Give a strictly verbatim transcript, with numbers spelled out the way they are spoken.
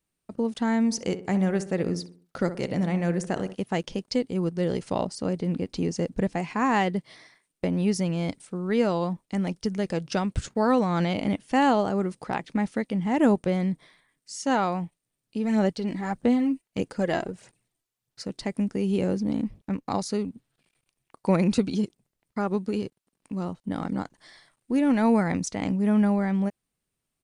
a couple of times, it, I noticed that it was crooked, and then I noticed that like if I kicked it, it would literally fall, so I didn't get to use it. But if I had been using it for real and like did like a jump twirl on it and it fell, I would have cracked my freaking head open. So even though that didn't happen, it could have. So technically he owes me. I'm also going to be probably, well, no, I'm not. We don't know where I'm staying. We don't know where I'm living.